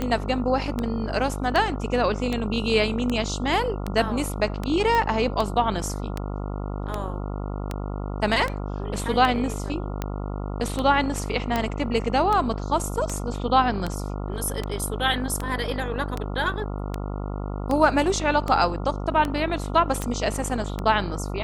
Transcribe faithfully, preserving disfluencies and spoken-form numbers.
لنا في جنب واحد من راسنا ده، انت كده قلتي لي انه بيجي يا يمين يا شمال، ده أوه. بنسبه كبيره هيبقى صداع نصفي. اه تمام. الصداع النصفي الصداع النصفي احنا هنكتب لك دواء متخصص للصداع النصفي. الصداع النصفي هذا ايه له علاقه بالضغط؟ هو ملوش علاقه قوي، الضغط طبعا بيعمل صداع بس مش اساسا الصداع النصفي.